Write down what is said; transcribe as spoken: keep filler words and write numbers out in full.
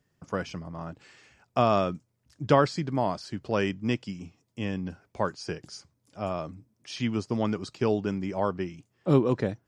fresh in my mind. Uh, Darcy DeMoss, who played Nikki in part six. Um, she was the one that was killed in the R V. Oh, okay.